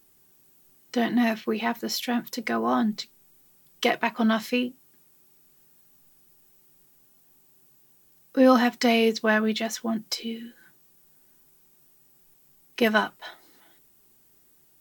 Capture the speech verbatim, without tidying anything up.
Don't know if we have the strength to go on, to get back on our feet. We all have days where we just want to give up.